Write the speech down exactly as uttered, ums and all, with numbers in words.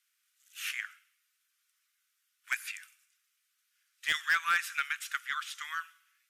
here, with you. Do you realize in the midst of your storm,